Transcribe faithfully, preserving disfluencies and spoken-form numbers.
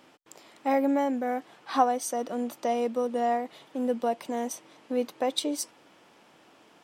I remember how I sat on the table there in the blackness, with patches